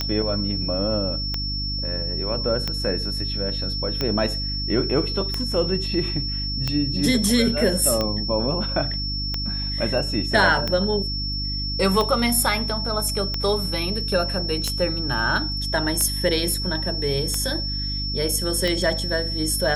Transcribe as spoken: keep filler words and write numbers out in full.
Eu, a minha irmã. É, eu adoro essa série. Se você tiver a chance, pode ver. Mas eu, eu que estou precisando de, de, de, de dicas. Vamos lá. Mas assista. Tá, né? Vamos. Eu vou começar então pelas que eu tô vendo, que eu acabei de terminar, que tá mais fresco na cabeça. E aí, se você já tiver visto